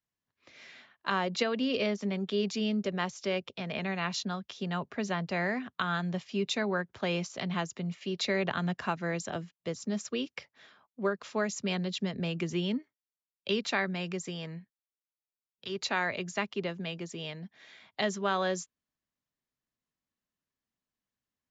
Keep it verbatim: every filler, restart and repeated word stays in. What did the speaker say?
Uh, Jody is an engaging domestic and international keynote presenter on the future workplace and has been featured on the covers of Business Week, Workforce Management Magazine, H R Magazine, H R Executive Magazine, as well as